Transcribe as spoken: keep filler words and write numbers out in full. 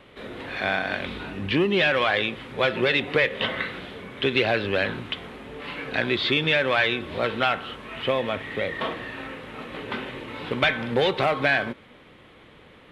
uh, junior wife was very pet to the husband, and the senior wife was not so much pet. So, but both of them